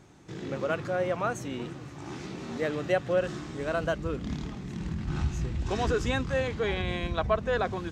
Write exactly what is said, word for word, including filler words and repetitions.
mejorar cada día más y, y algún día poder llegar a andar duro. Sí. ¿Cómo se siente en la parte de la condición?